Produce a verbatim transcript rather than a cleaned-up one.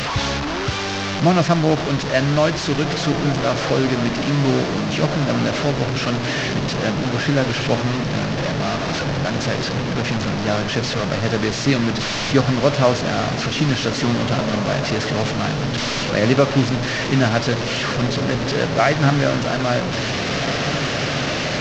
Moin aus Hamburg und erneut zurück zu unserer Folge mit Ingo und Jochen. Wir haben in der Vorwoche schon mit ähm, Uwe Schiller gesprochen. Ähm, er war lange Zeit, über vierundzwanzig Jahre Geschäftsführer bei Hertha B S C, und mit Jochen Rotthaus, er hat verschiedene Stationen, unter anderem bei T S G Hoffenheim und Bayer Leverkusen innehatte. Und mit äh, beiden haben wir uns einmal